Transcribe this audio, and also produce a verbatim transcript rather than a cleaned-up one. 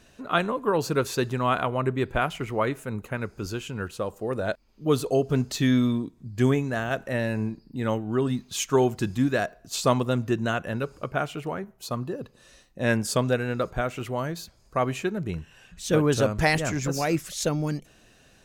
I know girls that have said, you know, I, I want to be a pastor's wife and kind of position herself for that, was open to doing that and, you know, really strove to do that. Some of them did not end up a pastor's wife. Some did. And some that ended up pastor's wives probably shouldn't have been. So but, is a um, pastor's yeah, wife someone